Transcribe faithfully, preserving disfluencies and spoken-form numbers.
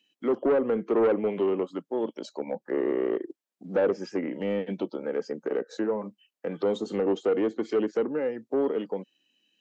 lo cual me entró al mundo de los deportes, como que dar ese seguimiento, tener esa interacción. Entonces me gustaría especializarme ahí por el contexto